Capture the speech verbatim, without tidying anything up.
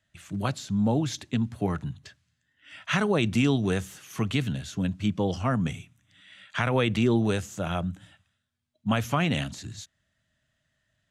what's most important? How do I deal with forgiveness when people harm me? How do I deal with um, my finances?